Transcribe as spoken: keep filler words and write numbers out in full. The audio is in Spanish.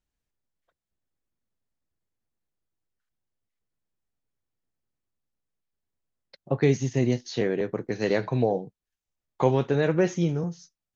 Ok, sí sería chévere porque sería como, como tener vecinos